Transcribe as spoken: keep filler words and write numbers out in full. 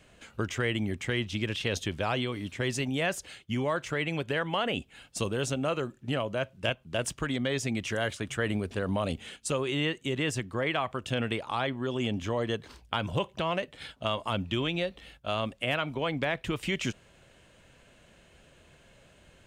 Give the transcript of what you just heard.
or trading your trades, you get a chance to evaluate your trades. And yes, you are trading with their money. So there's another, you know, that that that's pretty amazing that you're actually trading with their money. So it it is a great opportunity. I really enjoyed it. I'm hooked on it. Uh, I'm doing it. Um, and I'm going back to a futures.